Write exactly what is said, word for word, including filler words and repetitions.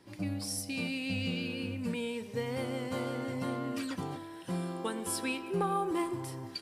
You see me then, one sweet moment